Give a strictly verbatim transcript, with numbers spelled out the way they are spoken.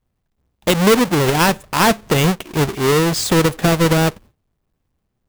admittedly, I I think it is sort of covered up.